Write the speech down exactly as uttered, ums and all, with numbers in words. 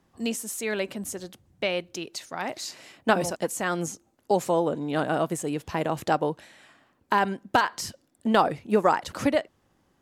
necessarily considered bad debt, right? No, or... so it sounds awful, and you know, obviously you've paid off double. Um, but no, you're right. Credit